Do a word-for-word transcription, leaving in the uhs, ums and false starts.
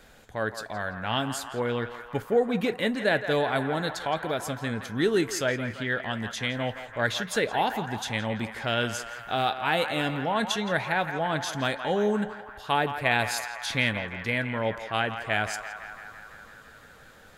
parts are non-spoiler. Before we get into that, though, I want to talk about something that's really exciting here on the channel, or I should say off of the channel, because uh, I am launching or have launched my own podcast channel, the Dan Murrell Podcast.